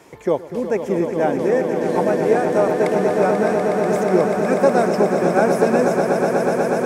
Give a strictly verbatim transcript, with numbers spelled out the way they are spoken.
Yok, burada kilitlendi ama diğer tarafta kilitlenme riski yok. Ne kadar çok dönerseniz